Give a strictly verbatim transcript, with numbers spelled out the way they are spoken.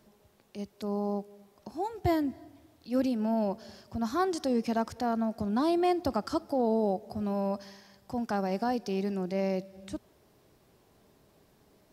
えっと本編よりもこのハンジというキャラクターのこの内面とか過去をこの今回は描いているので、ちょっと